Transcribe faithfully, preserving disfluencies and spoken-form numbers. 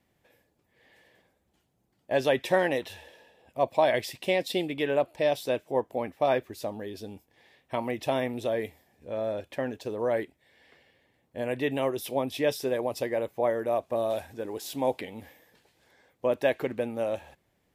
as I turn it up high, I can't seem to get it up past that four point five for some reason, how many times I uh, turn it to the right. And I did notice once yesterday, once I got it fired up, uh, that it was smoking. But that could have been the